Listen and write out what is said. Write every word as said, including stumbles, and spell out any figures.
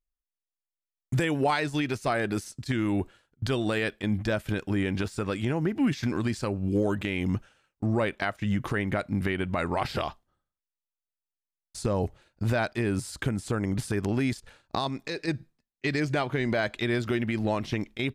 they wisely decided to, to delay it indefinitely and just said, like, you know, maybe we shouldn't release a war game right after Ukraine got invaded by Russia. So that is concerning, to say the least. Um, it, it it is now coming back. It is going to be launching April